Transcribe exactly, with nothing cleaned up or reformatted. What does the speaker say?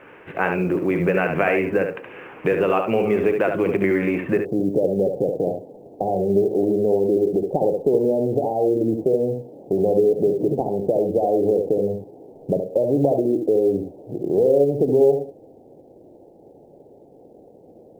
and we've been advised that there's a lot more music that's going to be released this weekend, et cetera. And we know the, the Californians are releasing, we know the, the, the Kansai guys are working, but everybody is ready to go.